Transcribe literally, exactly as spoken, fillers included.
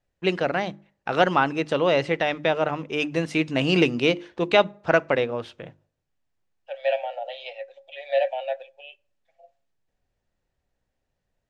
Link कर रहे हैं। अगर मान के चलो ऐसे टाइम पे अगर हम एक दिन सीट नहीं लेंगे तो क्या फर्क पड़ेगा उस पर? सर मेरा मानना ना ये है, बिल्कुल ही मेरा मानना बिल्कुल।